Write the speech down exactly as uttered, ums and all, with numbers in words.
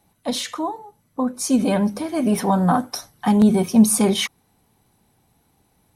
Acku ur ttidirent ara di twennaḍt, anida timsal cwi.